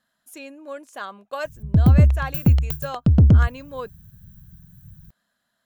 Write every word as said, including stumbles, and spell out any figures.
scene म्हूण सामकोच नवे चाली रीतीचो आनी मोद